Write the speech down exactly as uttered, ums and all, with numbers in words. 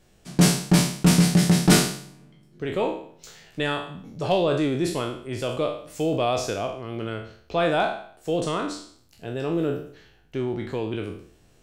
Pretty cool. Now, the whole idea with this one is I've got four bars set up. I'm going to play that four times, and then I'm going to do what we call a bit of a